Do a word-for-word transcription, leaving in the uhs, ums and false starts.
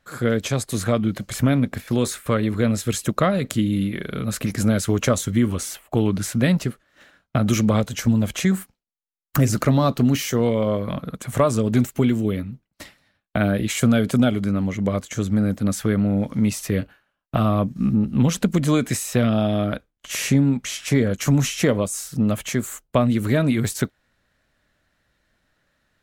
часто згадуєте письменника, філософа Євгена Сверстюка, який, наскільки знаю, свого часу вів вас в коло дисидентів, дуже багато чому навчив. І, зокрема, тому що ця фраза «один в полі воїн». І що навіть одна людина може багато чого змінити на своєму місці. Можете поділитися, чим ще, чому ще вас навчив пан Євген? І ось це